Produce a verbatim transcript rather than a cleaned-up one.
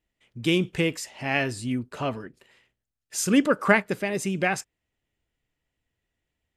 Game Picks has you covered. Sleeper cracked the fantasy basketball